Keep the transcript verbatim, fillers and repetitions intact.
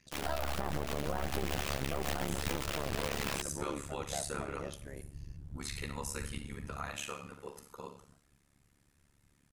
Come with a wagon and no kind of silver. The World Watch server, which can also hit you with the Iron Shot and the Bolt of Cold.